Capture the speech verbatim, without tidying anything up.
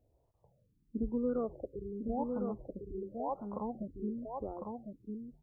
Регулировка перемещения круга и круга и